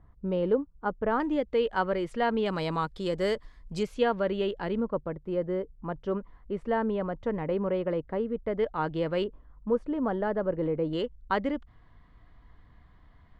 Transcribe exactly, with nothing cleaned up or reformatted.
மேலும் அப்பிராந்தியத்தை அவர் இஸ்லாமியமயமாக்கியது, ஜிஸ்யா வரியை அறிமுகப்படுத்தியது மற்றும் இஸ்லாமியமற்ற நடைமுறைகளை கைவிட்டது ஆகியவை முஸ்லிம் அல்லாதவர்களிடையே அதிருப்